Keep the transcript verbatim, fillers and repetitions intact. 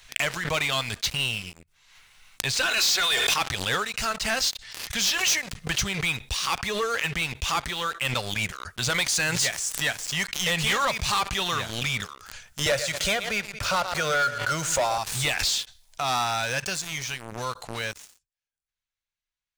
everybody on the team. It's not necessarily a popularity contest, because there's a difference between being popular and being popular and a leader. Does that make sense? Yes, yes. You, you and you're a popular yeah. leader. Yes, you can't be popular goof off. Yes. Uh, that doesn't usually work with